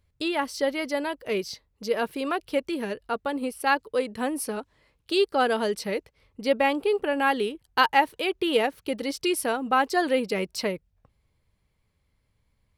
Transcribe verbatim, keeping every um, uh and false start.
ई आश्चर्यजनक अछि जे अफीमक खेतिहर अपन हिस्साक ओहि धनसँ की कऽ रहल छथि जे बैंकिंग प्रणाली आ एफ ए टी एफ के दृष्टिसँ बाँचल रहि जाइत छैक।